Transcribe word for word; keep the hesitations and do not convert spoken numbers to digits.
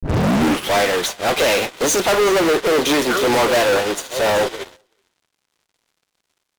Fighters. Okay, this is probably going to introduce me to more veterans, so...